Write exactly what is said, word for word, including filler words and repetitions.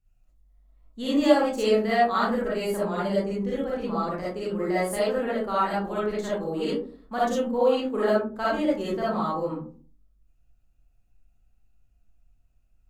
இந்தியாவைச் சேர்ந்த ஆந்திர பிரதேச மாநிலத்தின் திருப்பதி மாவட்டத்தில் உள்ள சைவர்களுக்கான புகழ்பெற்ற கோயில் மற்றும் கோயில் குளம் கபில தீர்த்தம் ஆகும்.